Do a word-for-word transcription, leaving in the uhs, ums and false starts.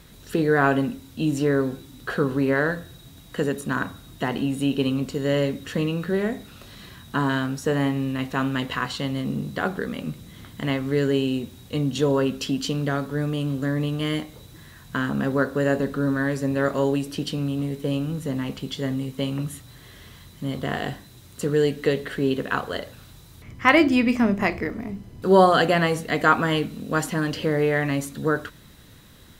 figure out an easier career, because it's not that easy getting into the training career. Um, so then I found my passion in dog grooming, and I really enjoy teaching dog grooming, learning it. Um, I work with other groomers, and they're always teaching me new things, and I teach them new things. And it, uh, it's a really good creative outlet. How did you become a pet groomer? Well, again, I, I got my West Highland Terrier, and I worked